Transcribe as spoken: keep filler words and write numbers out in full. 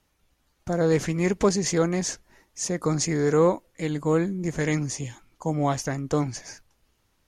Para definir posiciones se consideró el gol diferencia, como hasta entonces.